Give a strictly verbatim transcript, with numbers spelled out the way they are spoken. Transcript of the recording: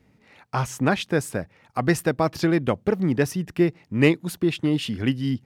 A snažte se, abyste patřili do první desítky nejúspěšnějších lidí